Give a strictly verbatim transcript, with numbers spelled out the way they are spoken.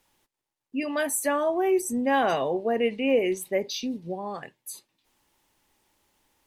You must always know what it is that you want.